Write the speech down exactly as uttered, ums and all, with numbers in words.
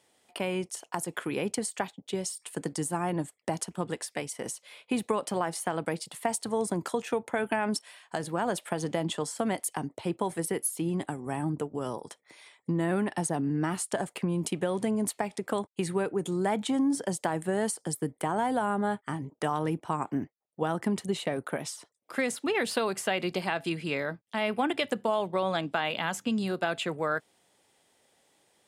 decades as a creative strategist for the design of better public spaces. He's brought to life celebrated festivals and cultural programs, as well as presidential summits and papal visits seen around the world. Known as a master of community building and spectacle, he's worked with legends as diverse as the Dalai Lama and Dolly Parton. Welcome to the show, Chris. Chris, we are so excited to have you here. I want to get the ball rolling by asking you about your work.